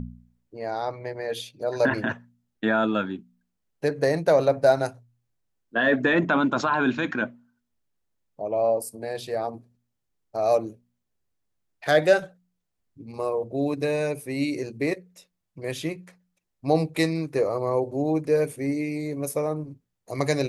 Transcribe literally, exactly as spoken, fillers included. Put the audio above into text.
يا عم ماشي، يلا بينا. يلا بينا. تبدأ انت ولا أبدأ انا؟ لا، ابدأ انت، ما انت صاحب الفكرة. خلاص ماشي يا عم. هقول حاجة موجودة في البيت. ماشي. ممكن تبقى موجودة في مثلا أماكن